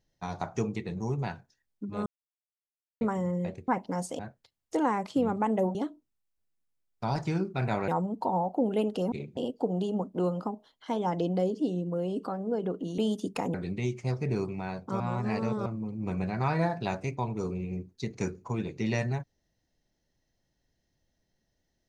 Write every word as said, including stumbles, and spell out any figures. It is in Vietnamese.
à, tập trung trên đỉnh núi mà nên mà phải thực hoạch là sẽ hết. tức là khi Ừ. mà ban đầu nhá Có chứ, ban đầu là nhóm có cùng lên kế hoạch sẽ cùng đi một đường không, hay là đến đấy thì mới có người đổi ý đi thì cả nhóm định đi theo cái đường mà có hai đứa à, mình mình đã nói đó, là cái con đường trên từ Khôi Liệt đi lên đó.